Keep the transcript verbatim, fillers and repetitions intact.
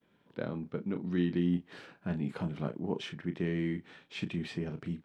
down, but not really. And you're kind of like, what should we do? Should you see other people?